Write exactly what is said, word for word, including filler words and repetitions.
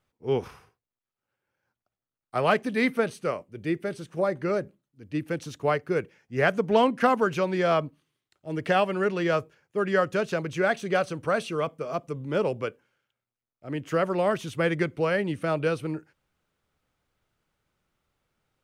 Oof. I like the defense, though. The defense is quite good. The defense is quite good. You had the blown coverage on the um, on the Calvin Ridley uh, thirty-yard touchdown, but you actually got some pressure up the up the middle. But, I mean, Trevor Lawrence just made a good play, and you found Desmond